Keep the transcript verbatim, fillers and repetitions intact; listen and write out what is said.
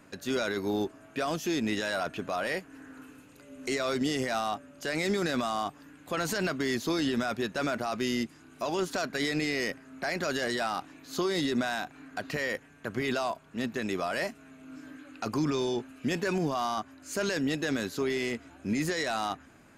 ကျွော်တွေကိုပြောင်းရွှေ့နေကြရတာဖြစ်ပါတယ်။အေယာဝတီမြစ်ဟာကြံငင်းမြို့နယ်မှာခုနှစ်ဆယ့်နှစ်ပေစိုးရိမ်ရေမှတ်အဖြစ်သတ်မှတ်ထားပြီးဩဂုတ်လတရက်နေ့ရဲ့တိုင်းထောက်ချက်အရစိုးရိမ်ရေမှတ်အထက်တစ်ပေလောက်မြင့်တက်နေပါတယ်။အခုလိုမြင့်တက်မှုဟာဆက်လက်မြင့်တက်မယ်ဆိုရင်နီးစပ်ရာ